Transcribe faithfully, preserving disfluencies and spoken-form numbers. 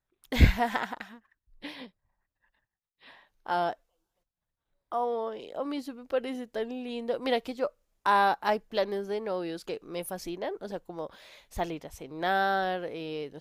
Ah, ay, a mí eso me parece tan lindo. Mira que yo, ah, hay planes de novios que me fascinan, o sea, como salir a cenar, eh,